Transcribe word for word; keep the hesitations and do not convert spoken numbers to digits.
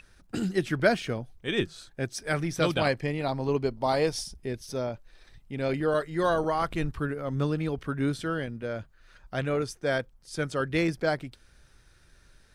it's your best show. It is. It's at least that's no my doubt. opinion. I'm a little bit biased. It's uh, you know, you're our, you're our rockin' pro- a millennial producer, and uh, I noticed that since our days back.